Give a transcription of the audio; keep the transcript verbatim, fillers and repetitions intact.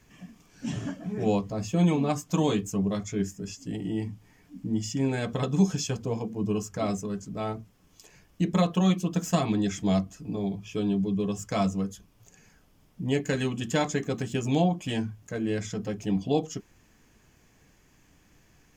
Вот. А сёння у нас троица урачыстасці, і не сильно я про Духа Святого буду рассказывать, да. І про Тройцу таксама не шмат, ну, сёння буду рассказывать. Некалі ў дзіцячай катэхізмоўкі, калі яшчэ такім хлопчыкам,